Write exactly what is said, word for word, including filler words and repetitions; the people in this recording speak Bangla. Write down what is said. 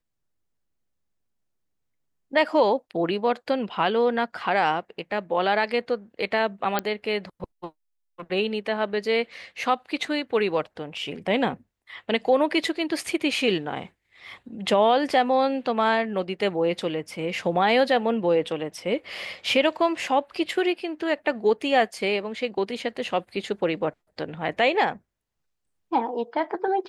দেখো, পরিবর্তন ভালো না খারাপ এটা বলার আগে তো এটা আমাদেরকে ধরেই নিতে হবে যে সবকিছুই পরিবর্তনশীল, তাই না? মানে কোনো কিছু কিন্তু স্থিতিশীল নয়। জল যেমন তোমার নদীতে বয়ে চলেছে, সময়ও যেমন বয়ে চলেছে, সেরকম সব কিছুরই কিন্তু একটা গতি আছে এবং সেই গতির সাথে সবকিছু পরিবর্তন হয়, তাই না? হ্যাঁ, এটা তো তুমি